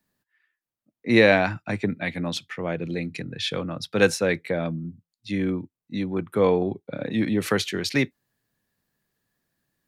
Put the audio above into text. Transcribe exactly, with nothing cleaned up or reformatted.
Yeah, I can I can also provide a link in the show notes, but it's like, um, you you would go, uh, you you're first you're asleep